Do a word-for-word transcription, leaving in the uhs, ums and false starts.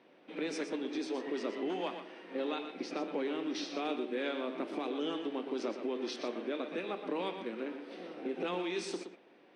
A imprensa, quando diz uma coisa boa, ela está apoiando o Estado dela, ela está falando uma coisa boa do Estado dela, até ela própria, né? Então isso...